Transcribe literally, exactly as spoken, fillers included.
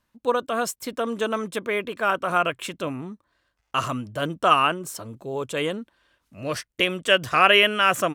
पुरतः स्थितं जनं चपेटिकातः रक्षितुम् अहं दन्तान् सङ्कोचयन् मुष्टिं च धारयन् आसम्।